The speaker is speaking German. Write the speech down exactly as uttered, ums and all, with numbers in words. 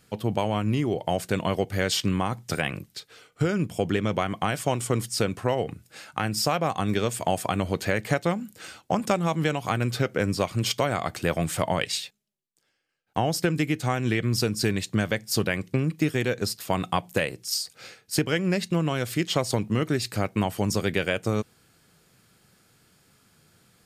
Autobauer N I O auf den europäischen Markt drängt. Hüllenprobleme beim iPhone fünfzehn Pro. Ein Cyberangriff auf eine Hotelkette. Und dann haben wir noch einen Tipp in Sachen Steuererklärung für euch. Aus dem digitalen Leben sind sie nicht mehr wegzudenken, die Rede ist von Updates. Sie bringen nicht nur neue Features und Möglichkeiten auf unsere Geräte,